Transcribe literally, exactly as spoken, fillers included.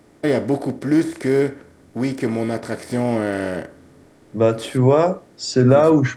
Il y a beaucoup plus que, oui, que mon attraction euh, Bah, tu vois, c'est là où je